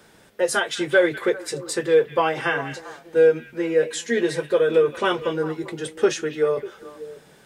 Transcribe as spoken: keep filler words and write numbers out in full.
It's actually very quick to, to do it by hand. The, the extruders have got a little clamp on them that you can just push with your